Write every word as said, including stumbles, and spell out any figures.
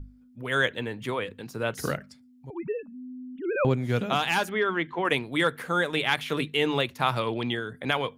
wear it and enjoy it. And so that's correct. What we did. I wouldn't go to uh, as we are recording, we are currently actually in Lake Tahoe when you're and now